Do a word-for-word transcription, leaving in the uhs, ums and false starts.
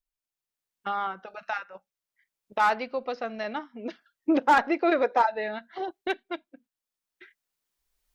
हाँ तो बता दो। दादी को पसंद है ना दादी को भी बता देना